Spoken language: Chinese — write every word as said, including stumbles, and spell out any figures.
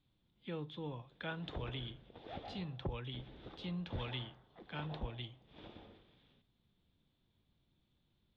又作干陀利、净陀利、金陀利、干陀利。